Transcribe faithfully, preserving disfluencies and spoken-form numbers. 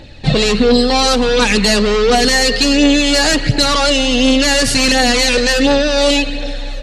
يخلف الله وعده ولكن أكثر الناس لا يعلمون